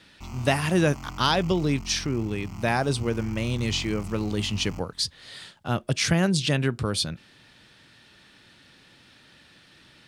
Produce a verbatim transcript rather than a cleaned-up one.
That is, a, I believe truly, that is where the main issue of relationship works. Uh, a transgender person